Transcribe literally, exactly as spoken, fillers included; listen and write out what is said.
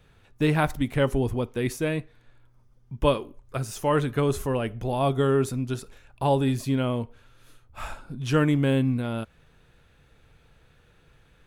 they have to be careful with what they say. But as far as it goes for like bloggers and just all these, you know, journeymen, uh,